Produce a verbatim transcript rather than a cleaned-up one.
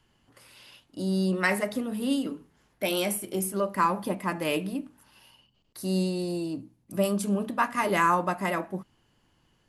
E, mas aqui no Rio tem esse, esse local que é Cadeg, que vende muito bacalhau, bacalhau